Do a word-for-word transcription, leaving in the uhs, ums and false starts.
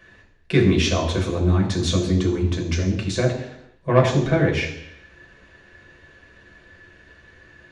"Give me shelter for the night and something to eat and drink," he said, "or I shall perish."